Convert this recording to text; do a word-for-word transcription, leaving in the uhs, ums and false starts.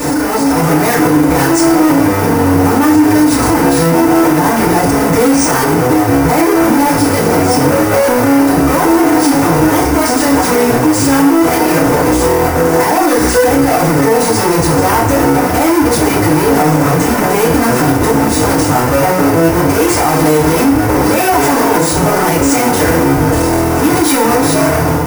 Deze aflevering Leo van Os van Light Center. Hier is jongens,